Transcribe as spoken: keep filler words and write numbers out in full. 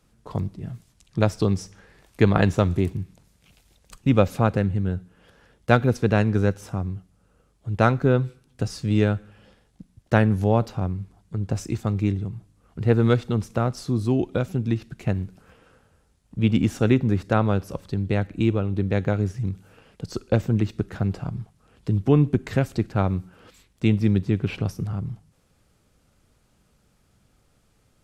kommt ihr. Lasst uns gemeinsam beten. Lieber Vater im Himmel, danke, dass wir dein Gesetz haben. Und danke, dass wir dein Wort haben und das Evangelium. Und Herr, wir möchten uns dazu so öffentlich bekennen, wie die Israeliten sich damals auf dem Berg Ebal und dem Berg Garizim dazu öffentlich bekannt haben, den Bund bekräftigt haben, den sie mit dir geschlossen haben.